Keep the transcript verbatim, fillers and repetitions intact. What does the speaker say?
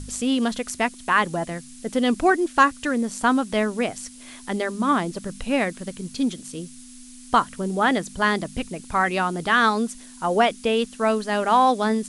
The sea must expect bad weather. It's an important factor in the sum of their risk, and their minds are prepared for the contingency. But when one has planned a picnic party on the Downs, a wet day throws out all one's